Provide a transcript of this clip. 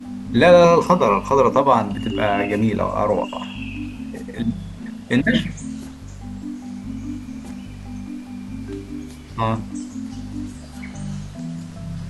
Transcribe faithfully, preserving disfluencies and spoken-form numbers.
لا لا لا، الخضرة الخضرة طبعا بتبقى جميلة أروع. النشف. اه.